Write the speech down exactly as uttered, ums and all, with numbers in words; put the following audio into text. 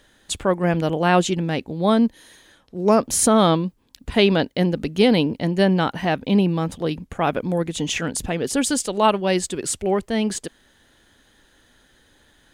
program that allows you to make one lump sum payment in the beginning and then not have any monthly private mortgage insurance payments. There's just a lot of ways to explore things. To